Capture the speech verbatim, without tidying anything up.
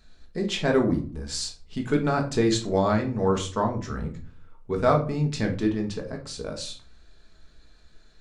H had a weakness. He could not taste wine nor strong drink without being tempted into excess.